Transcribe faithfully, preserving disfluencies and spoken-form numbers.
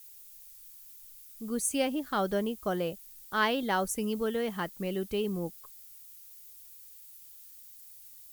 Gucci আহি সাউদনীক কলে I লাও ছিঙিবলৈ হাত মেলোঁতেই মোক